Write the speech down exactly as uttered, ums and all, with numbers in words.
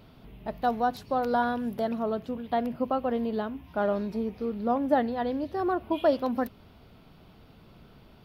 একটা ওয়াচ পরলাম, দেন হলো চুলটা আমি খোপা করে নিলাম, কারণ যেহেতু লং জার্নি, আর এমনিতে আমার খোপাই কমফর্ট।